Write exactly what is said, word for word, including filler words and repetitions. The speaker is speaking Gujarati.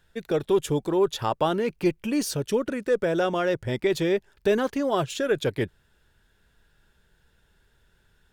કરતો છોકરો છાપાંને કેટલી સચોટ રીતે પહેલા માળે ફેંકે છે, તેનાથી હું આશ્ચર્યચકિત